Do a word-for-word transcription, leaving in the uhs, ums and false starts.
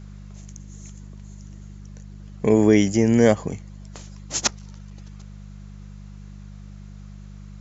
выйди нахуй